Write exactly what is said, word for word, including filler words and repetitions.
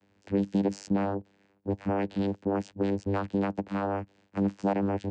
Three feet of snow. The car came force winds knocking out the power, and the flood emergency